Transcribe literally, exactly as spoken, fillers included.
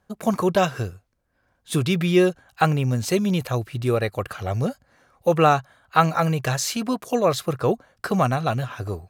फनखौ दाहो। जुदि बियो आंनि मोनसे मिनिथाव भिडिअ' रेकर्ड खालामो, अब्ला आं आंनि गासिबो फल'वार्सफोरखौ खोमाना लानो हागौ।